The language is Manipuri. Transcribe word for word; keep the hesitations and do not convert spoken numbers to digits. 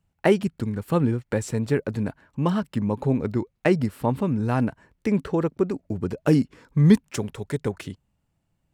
ꯑꯩꯒꯤ ꯇꯨꯡꯗ ꯐꯝꯂꯤꯕ ꯄꯦꯁꯦꯟꯖꯔ ꯑꯗꯨꯅ ꯃꯍꯥꯛꯀꯤ ꯃꯈꯣꯡ ꯑꯗꯨ ꯑꯩꯒꯤ ꯐꯝꯐꯝ ꯂꯥꯟꯅ ꯇꯤꯡꯊꯣꯔꯛꯄꯗꯨ ꯎꯕꯗ ꯑꯩ ꯃꯤꯠ ꯆꯣꯡꯊꯣꯛꯀꯦ ꯇꯧꯈꯤ꯫